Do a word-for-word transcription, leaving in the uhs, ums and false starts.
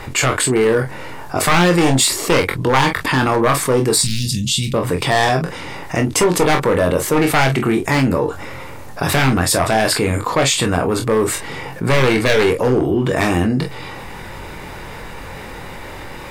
truck's rear. A five-inch thick black panel ruffled the size and shape of the cab and tilted upward at a thirty-five degree angle. I found myself asking a question that was both very, very old and